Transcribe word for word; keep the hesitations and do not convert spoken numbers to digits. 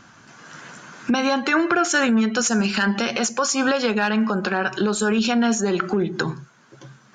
Mediante un procedimiento semejante es posible llegar a encontrar los orígenes del culto.